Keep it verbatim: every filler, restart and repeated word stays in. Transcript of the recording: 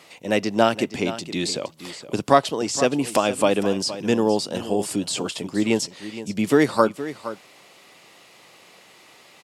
and I did not get paid to do so. With approximately seventy-five vitamins, minerals, and whole food sourced ingredients, you'd be very hard